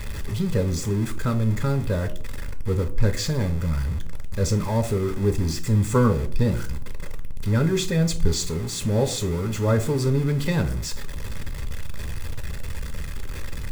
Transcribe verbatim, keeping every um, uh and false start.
he has Leaf come in contact with a Pexan gun as an author with his infernal pen. He understands pistols, small swords, rifles, and even cannons.